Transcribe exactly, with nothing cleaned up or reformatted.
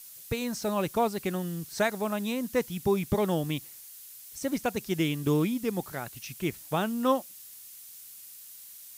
pensano alle cose che non servono a niente, tipo i pronomi. Se vi state chiedendo i democratici che fanno,